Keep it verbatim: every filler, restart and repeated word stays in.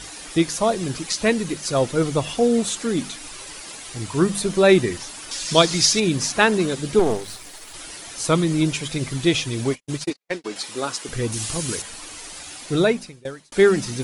The excitement extended itself over the whole street, and groups of ladies might be seen standing at the doors, some in the interesting condition in which Missus Kentwicks had last appeared in public, relating their experiences of